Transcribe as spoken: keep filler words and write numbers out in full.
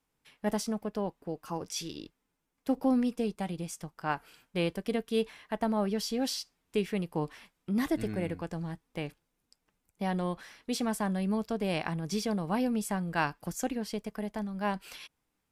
私のことをこう顔じっとこう見ていたりですとかで、時々頭をよしよしっていうふうにこう撫でてくれることもあって、であのウィシュマさんの妹であの次女のワヨミさんがこっそり教えてくれたのが、